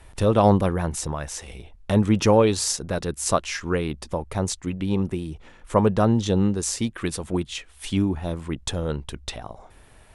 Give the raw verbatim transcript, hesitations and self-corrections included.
Till down thy ransom, I say, and rejoice that at such rate thou canst redeem thee from a dungeon the secrets of which few have returned to tell.